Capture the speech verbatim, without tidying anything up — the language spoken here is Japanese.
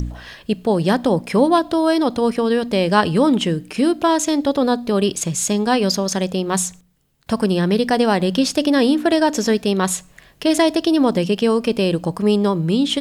一方、野党共和党への投票予定が よんじゅうきゅうパーセント となっており、接戦が予想されています。特にアメリカでは歴史的なインフレが続いています。経済的にも打撃を受けている国民の民主